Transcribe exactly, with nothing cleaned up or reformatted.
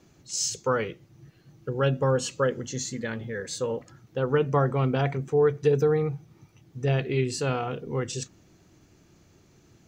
Sprite. The red bar is Sprite, which you see down here. So that red bar going back and forth, dithering, that is, uh, which is